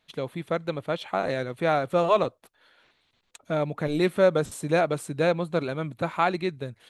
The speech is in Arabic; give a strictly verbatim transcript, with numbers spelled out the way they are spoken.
مش لو في فرده ما فيهاش حق، يعني لو فيها فيها غلط آه، مكلفه، بس لا، بس ده مصدر الامان بتاعها عالي جدا.